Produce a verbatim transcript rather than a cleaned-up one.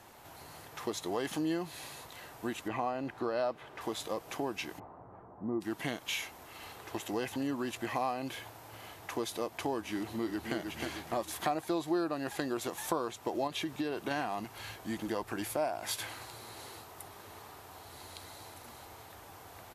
twist away from you, reach behind, grab, twist up towards you. Move your pinch. Twist away from you, reach behind, twist up towards you, move your pinch. Now it kind of feels weird on your fingers at first, but once you get it down, you can go pretty fast.